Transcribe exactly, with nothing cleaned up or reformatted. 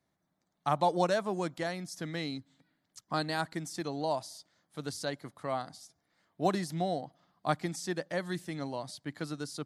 Uh, but whatever were gains to me, I now consider loss for the sake of Christ. What is more, I consider everything a loss because of the